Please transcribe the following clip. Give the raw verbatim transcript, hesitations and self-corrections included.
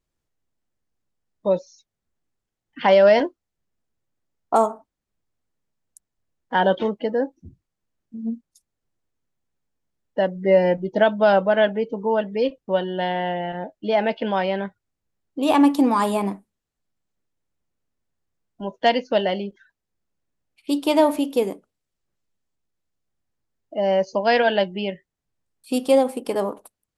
بص، حيوان. اه. على طول كده. مم. طب بيتربى بره البيت وجوه البيت ولا ليه أماكن معينة؟ ليه اماكن معينة. مفترس ولا أليف؟ في كده وفي كده. آه، صغير ولا كبير؟ في كده وفي كده برضه.